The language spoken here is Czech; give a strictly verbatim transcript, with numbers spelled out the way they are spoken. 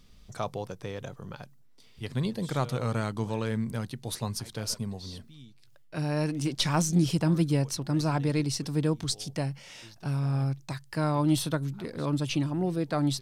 couple that they had ever met. Jak na něj tenkrát reagovali ti poslanci v té sněmovně? Část z nich je tam vidět, jsou tam záběry, když si to video pustíte, uh, tak uh, oni se tak, on začíná mluvit a oni